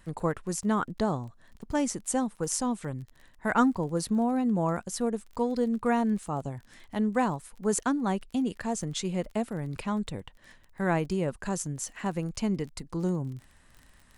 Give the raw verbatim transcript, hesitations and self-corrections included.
Court was not dull. The place itself was sovereign. Her uncle was more and more a sort of golden grandfather, and Ralph was unlike any cousin she had ever encountered, her idea of cousins having tended to gloom.